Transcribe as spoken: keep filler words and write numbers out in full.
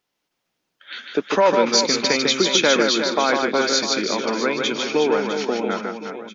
The province contains rich areas with biodiversity of a range of flora and fauna.